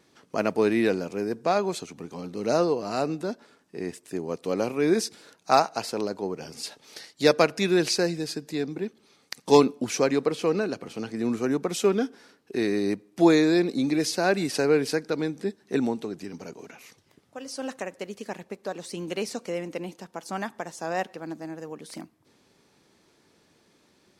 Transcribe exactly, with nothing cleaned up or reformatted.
Van a poder ir a la red de pagos, a Supermercado El Dorado, a ANDA, este, o a todas las redes, a hacer la cobranza. Y a partir del seis de septiembre, con usuario persona, las personas que tienen un usuario persona, eh, pueden ingresar y saber exactamente el monto que tienen para cobrar. ¿Cuáles son las características respecto a los ingresos que deben tener estas personas para saber que van a tener devolución?